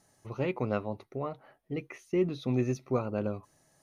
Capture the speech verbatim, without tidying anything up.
Vrai qu'on n'invente point l'excès de son désespoir d'alors.